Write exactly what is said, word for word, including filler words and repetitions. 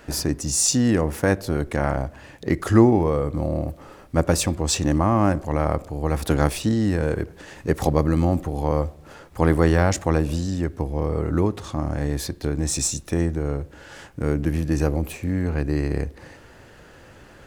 C'est ici, en fait, qu'a éclos euh, mon, ma passion pour le cinéma, et pour, la, pour la photographie, euh, et probablement pour, euh, pour les voyages, pour la vie, pour euh, l'autre, hein, et cette nécessité de, de vivre des aventures et des...